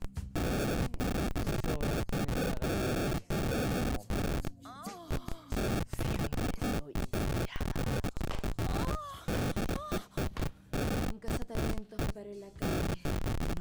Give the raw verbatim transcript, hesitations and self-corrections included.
Nunca se te viento para la calle.